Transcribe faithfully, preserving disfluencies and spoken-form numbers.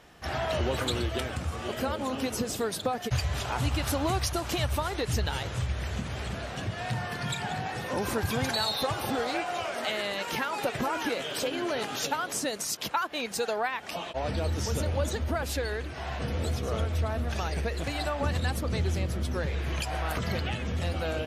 It wasn't really a game. Well, Conwell gets his first bucket. He gets a look, still can't find it tonight. oh for three now from three. And count the bucket. Jalen Johnson skying to the rack. Oh, I got the wasn't, wasn't pressured. That's right. So tried her mind. But, but you know what? And that's what made his answers great, in my opinion. And the